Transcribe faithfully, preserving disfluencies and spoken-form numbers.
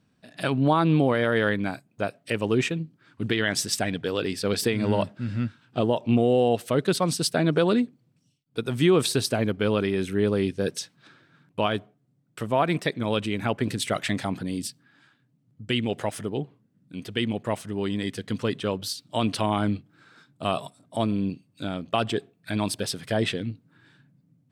And one more area in that that evolution would be around sustainability. So we're seeing mm-hmm. a lot, mm-hmm. a lot more focus on sustainability. But the view of sustainability is really that by providing technology and helping construction companies be more profitable, and to be more profitable, you need to complete jobs on time, uh, on uh, budget, and on specification.